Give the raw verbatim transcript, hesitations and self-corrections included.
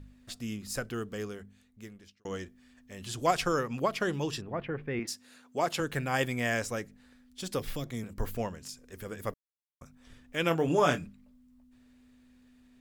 The Scepter of Baylor getting destroyed, and just watch her, watch her emotions, watch her face, watch her conniving ass, like just a fucking performance. If I, if I, and number one,